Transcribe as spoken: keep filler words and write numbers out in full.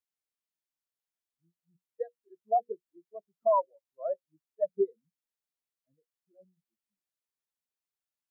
You, you step, it's like a it's like a car wash, right? You step in and it cleanses you.